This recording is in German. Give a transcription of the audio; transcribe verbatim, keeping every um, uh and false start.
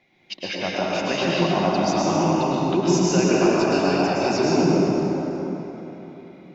Berichterstatter sprechen von einer Zusammenkunft Dutzender gewaltbereiter Personen.